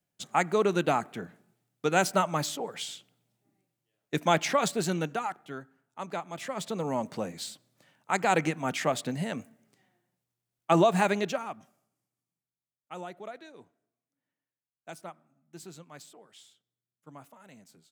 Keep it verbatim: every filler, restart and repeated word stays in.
I go to the doctor, but that's not my source. If my trust is in the doctor, I've got my trust in the wrong place. I got to get my trust in him. I love having a job. I like what I do. That's not, this isn't my source for my finances.